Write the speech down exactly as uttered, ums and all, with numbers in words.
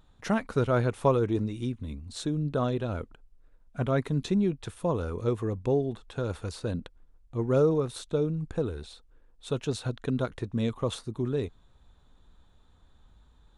Track that I had followed in the evening soon died out, and I continued to follow over a bald turf ascent a row of stone pillars, such as had conducted me across the Goulet.